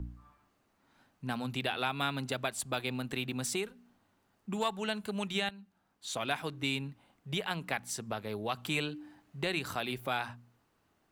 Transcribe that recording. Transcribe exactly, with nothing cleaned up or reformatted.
Namun tidak lama menjabat sebagai menteri di Mesir, dua bulan kemudian Salahuddin diangkat sebagai wakil dari Khalifah